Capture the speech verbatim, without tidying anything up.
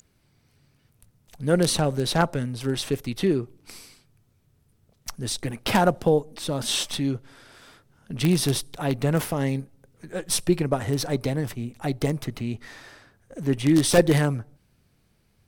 Notice how this happens, verse fifty-two. This is going to catapult us to Jesus identifying, uh, speaking about his identity. Identity. The Jews said to him,